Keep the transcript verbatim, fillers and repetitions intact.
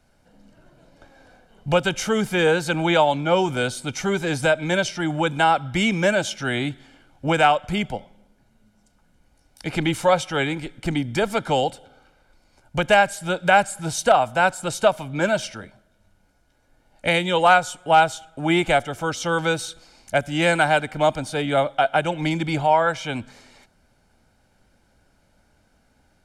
But the truth is, and we all know this, the truth is that ministry would not be ministry without people. It can be frustrating, it can be difficult, but that's the that's the stuff. That's the stuff of ministry. And you know, last last week after first service, at the end, I had to come up and say, you know, I, I don't mean to be harsh, and